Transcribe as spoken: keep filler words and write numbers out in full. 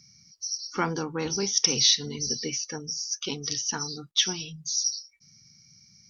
From the railway station in the distance came the sound of trains.